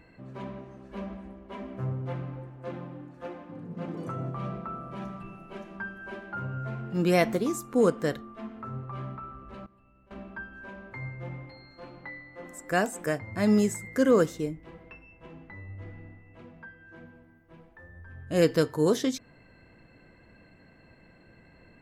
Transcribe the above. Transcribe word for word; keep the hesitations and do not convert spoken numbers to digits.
Beatriz Поттер. Сказка о мисс Крохе. Эта кошечка